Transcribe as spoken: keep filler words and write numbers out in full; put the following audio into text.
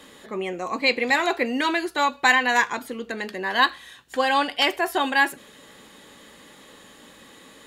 Recomiendo. Ok, primero lo que no me gustó para nada, absolutamente nada, fueron estas sombras